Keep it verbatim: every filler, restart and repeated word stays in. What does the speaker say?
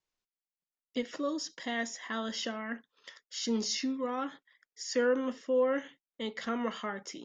It flows past Halashar, Chinsurah, Serampore and Kamarhati.